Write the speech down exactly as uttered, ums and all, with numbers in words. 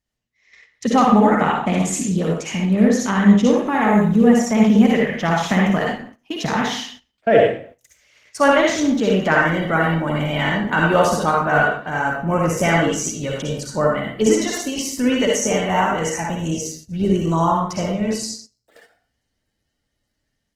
To talk more about bank C E O tenures, I'm joined by our U S banking editor, Josh Franklin. Hey, Josh. Hey. So I mentioned Jamie Dimon and Brian Moynihan. Um, you also talk about uh, Morgan Stanley C E O James Gorman. Is it just these three that stand out as having these really long tenures?